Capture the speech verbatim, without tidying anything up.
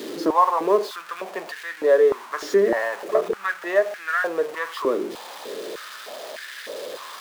بره ماتش انت ممكن تفيدني يا ريت، بس الماديات نراعي الماديات شويه.